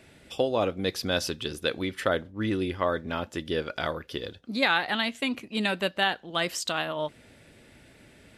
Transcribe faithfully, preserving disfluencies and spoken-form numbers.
whole lot of mixed messages that we've tried really hard not to give our kid. Yeah, and I think, you know, that that lifestyle